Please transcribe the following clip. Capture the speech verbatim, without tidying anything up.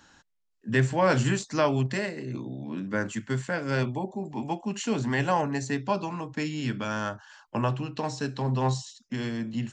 Des fois, juste là où tu es, ben, tu peux faire euh, beaucoup, beaucoup de choses. Mais là, on n'essaie pas dans nos pays. Ben, on a tout le temps cette tendance euh, d'il